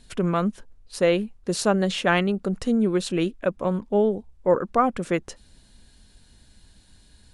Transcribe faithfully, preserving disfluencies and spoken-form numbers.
of the month, say the sun is shining continuously upon all or a part of it.